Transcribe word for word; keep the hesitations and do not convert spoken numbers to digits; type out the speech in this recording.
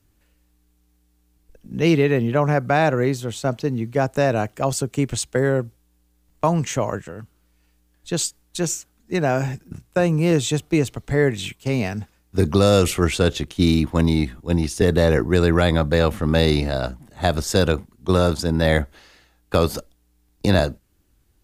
need it and you don't have batteries or something, you got that. I also keep a spare phone charger. Just, just you know, the thing is, just be as prepared as you can. The gloves were such a key. When you when you said that, it really rang a bell for me. Uh, have a set of gloves in there because, you know,